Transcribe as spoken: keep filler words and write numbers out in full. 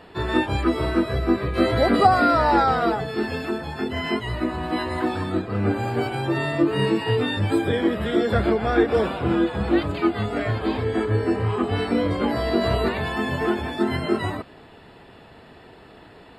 Opa! Stevie T Echo Maribor.